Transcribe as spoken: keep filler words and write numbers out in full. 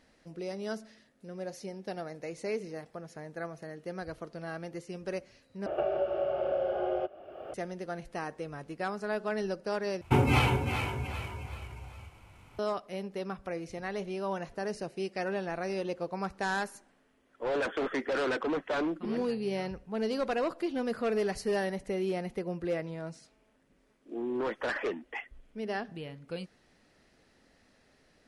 Cumpleaños número ciento noventa y seis, y ya después nos adentramos en el tema que afortunadamente siempre no... especialmente con esta temática. Vamos a hablar con el doctor en temas previsionales. Diego, buenas tardes. Sofía y Carola en la radio del Eco. ¿Cómo estás? Hola, Sofía y Carola, ¿cómo están? Muy bien. Bueno, Diego, para vos, ¿qué es lo mejor de la ciudad en este día, en este cumpleaños? Nuestra gente. Mira. Bien.